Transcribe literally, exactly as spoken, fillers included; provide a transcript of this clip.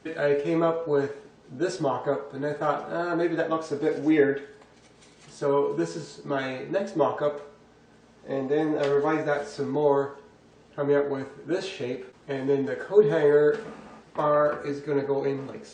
I came up with this mock-up and I thought, ah, maybe that looks a bit weird. So this is my next mock-up, and then I revised that some more, coming up with this shape. And then the coat hanger bar is going to go in like so.